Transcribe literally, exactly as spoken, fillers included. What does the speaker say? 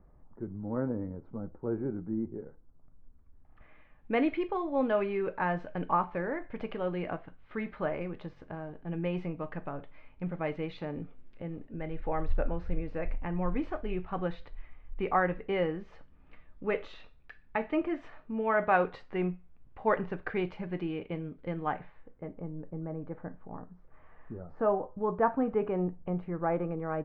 Good morning. It's my pleasure to be here. Many people will know you as an author, particularly of Free Play, which is uh, an amazing book about improvisation in many forms, but mostly music. And more recently, you published The Art of Is, which I think is more about the importance of creativity in, in life in, in, in many different forms. Yeah. So we'll definitely dig in into your writing and your